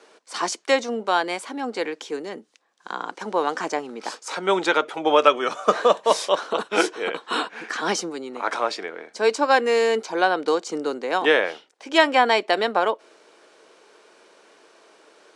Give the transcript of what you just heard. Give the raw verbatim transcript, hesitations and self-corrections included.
사십 대 중반의 삼형제를 키우는 아, 평범한 가장입니다. 삼형제가 평범하다고요? 예. 강하신 분이네. 아, 강하시네요. 예. 저희 처가는 전라남도 진도인데요. 예. 특이한 게 하나 있다면 바로